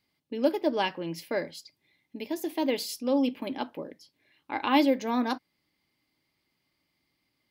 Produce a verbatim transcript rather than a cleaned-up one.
We look at the black wings first, and because the feathers slowly point upwards, our eyes are drawn up